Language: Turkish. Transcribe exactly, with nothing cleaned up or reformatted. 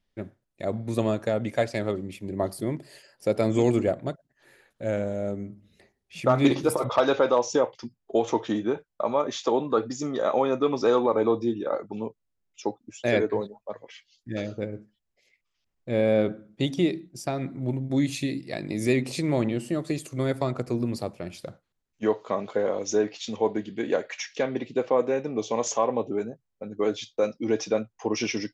Ya bu zamana kadar birkaç tane yapabilmişimdir maksimum. Zaten Hı zordur hı. yapmak. Ee, Ben bir Şimdi iki defa kale fedası yaptım. O çok iyiydi. Ama işte onu da bizim ya, oynadığımız Elo'lar Elo değil ya. Bunu çok üst seviyede evet, oynayanlar var. evet, evet. Ee, peki sen bunu bu işi yani zevk için mi oynuyorsun yoksa hiç turnuvaya falan katıldın mı satrançta? Yok kanka ya, zevk için hobi gibi. Ya küçükken bir iki defa denedim de sonra sarmadı beni. Hani böyle cidden üretilen proje çocuk